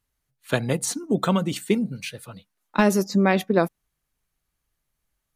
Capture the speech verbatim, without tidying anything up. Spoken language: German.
Vernetzen? Wo kann man dich finden, Stefanie? Also zum Beispiel auf